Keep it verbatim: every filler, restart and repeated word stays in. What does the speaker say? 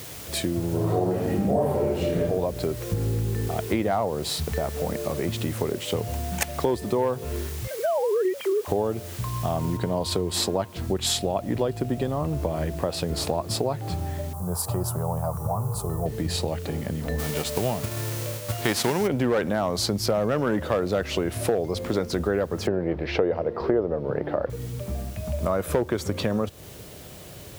To record even more footage, you can hold up to uh, eight hours at that point of H D footage. So close the door, record. Um, you can also select which slot you'd like to begin on by pressing slot select. In this case, we only have one, so we won't be selecting any more than just the one. Okay, so what I'm going to do right now is, since our memory card is actually full, this presents a great opportunity to show you how to clear the memory card. Now I've focused the camera